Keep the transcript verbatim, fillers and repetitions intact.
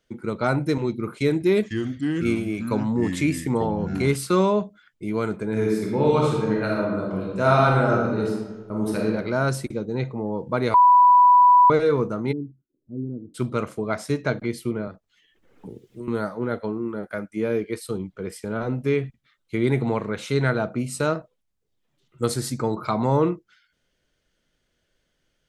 crocante, muy crujiente y con muchísimo y con... queso. Y bueno, tenés cebolla, tenés la napolitana, tenés la mozzarella clásica, tenés como varias huevos también. Hay una super fogaceta que es una, una, una con una cantidad de queso impresionante, que viene como rellena la pizza, no sé si con jamón